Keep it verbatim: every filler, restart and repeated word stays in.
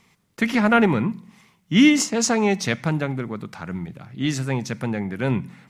특히 하나님은 이 세상의 재판장들과도 다릅니다. 이 세상의 재판장들은